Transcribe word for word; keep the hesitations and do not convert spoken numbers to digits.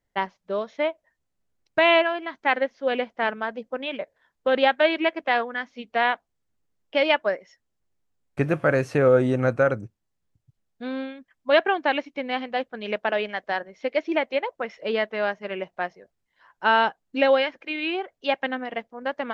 las doce, pero en las tardes suele estar más disponible. Podría pedirle que te haga una cita. ¿Qué día puedes? ¿Qué te parece hoy en la tarde? Mm, voy a preguntarle si tiene agenda disponible para hoy en la tarde. Sé que si la tiene, pues ella te va a hacer el espacio. Ah, le voy a escribir y apenas me responda, te